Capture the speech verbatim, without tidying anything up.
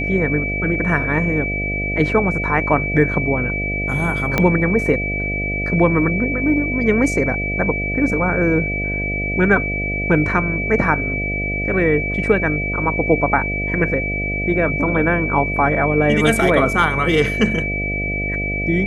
พี่เนี่ยมันมันมีปัญหาคือแบบไอ้ช่วงวันสุดท้ายก่อนเดินขบวนอะอ่าครับผมขบวนมันยังไม่เสร็จขบวนมันมันไม่ไม่ไม่ไม่ยังไม่เสร็จอะแล้วแบบพี่รู้สึกว่าเออเหมือนแบบเหมือนทำไม่ทันก็เลยช่วยๆกันเอามาโปะๆปะๆให้มันเสร็จพี่ก็ต้องไปนั่งเอาไฟเอาอะไรพี่นี่ก็มาสายช่วยก่อสร้างนะพี่จริง